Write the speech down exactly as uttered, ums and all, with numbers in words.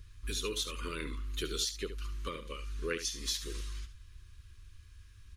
is also home to the Skip Barber Racing School.